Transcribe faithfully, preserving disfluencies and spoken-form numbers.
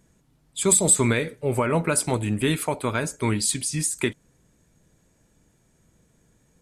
Sur son sommet, on voit l'emplacement d'une vieille forteresse dont il subsiste quelques